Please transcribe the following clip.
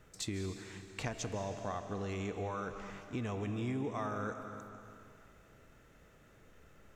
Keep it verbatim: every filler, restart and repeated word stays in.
to catch a ball properly, or, you know, when you are